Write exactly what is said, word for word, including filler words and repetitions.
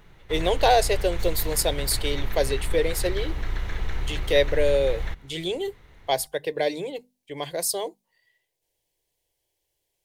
Ele não tá acertando tantos lançamentos que ele fazia diferença ali, de quebra de linha, passe para quebrar a linha de marcação.